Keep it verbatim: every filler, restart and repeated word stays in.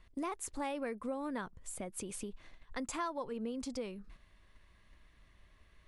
Let's play we're grown up, said Cece, and tell what we mean to do.